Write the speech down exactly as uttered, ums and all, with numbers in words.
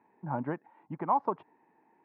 one hundred. You can also